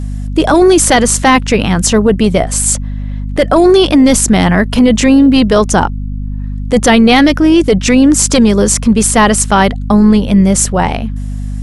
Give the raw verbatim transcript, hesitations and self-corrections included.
The only satisfactory answer would be this, that only in this manner can a dream be built up, that dynamically the dream stimulus can be satisfied only in this way.